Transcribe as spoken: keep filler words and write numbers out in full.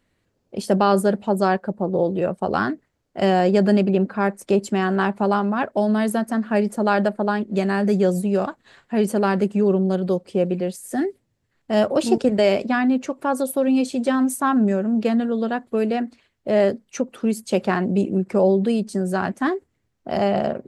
İşte bazıları pazar kapalı oluyor falan. Ee, ya da ne bileyim kart geçmeyenler falan var. Onlar zaten haritalarda falan genelde yazıyor. Haritalardaki yorumları da okuyabilirsin. Ee, o Hı. şekilde yani çok fazla sorun yaşayacağını sanmıyorum. Genel olarak böyle e, çok turist çeken bir ülke olduğu için zaten e,